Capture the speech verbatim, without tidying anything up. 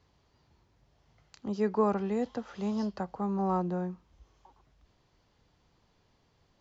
егор летов ленин такой молодой